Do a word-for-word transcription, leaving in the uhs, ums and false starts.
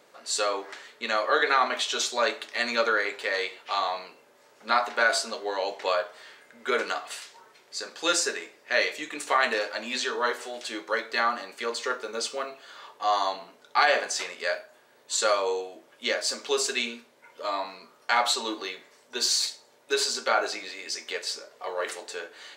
So, you know, ergonomics, just like any other A K, um, not the best in the world, but good enough. Simplicity. Hey, if you can find a, an easier rifle to break down and field strip than this one, um, I haven't seen it yet. So, yeah, simplicity, um, absolutely. This this is about as easy as it gets a rifle to